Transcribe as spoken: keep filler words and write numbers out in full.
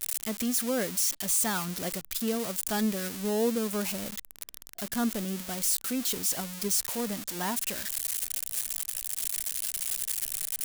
At these words, a sound like a peal of thunder rolled overhead, accompanied by screeches of discordant laughter.